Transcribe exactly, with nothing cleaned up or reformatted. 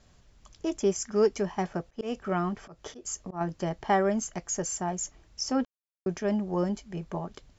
It is good to have a playground for kids while their parents exercise so children won't be bored.